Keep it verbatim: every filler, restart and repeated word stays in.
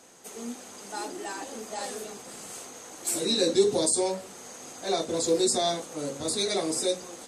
Elle dit les deux poissons, elle a transformé ça euh, parce qu'elle est enceinte.